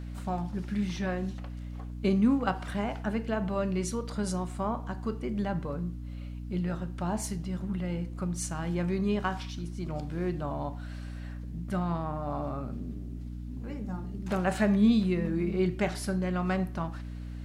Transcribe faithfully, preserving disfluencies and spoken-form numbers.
enfant, le plus jeune. Et nous, après, avec la bonne, les autres enfants à côté de la bonne. Et le repas se déroulait comme ça. Il y avait une hiérarchie, si l'on veut, dans, dans, oui, dans... dans la famille et le personnel en même temps.